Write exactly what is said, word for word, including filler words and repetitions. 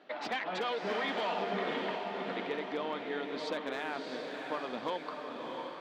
Tacto three ball. Going to get it going here in the second half in front of the home crowd.